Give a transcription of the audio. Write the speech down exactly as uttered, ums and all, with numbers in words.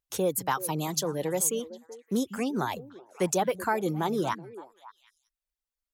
Kids about financial literacy? Meet Greenlight, the debit card and money app.